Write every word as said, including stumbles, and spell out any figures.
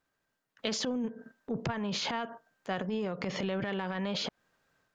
Es un Upanishad tardío que celebra la Ganesha.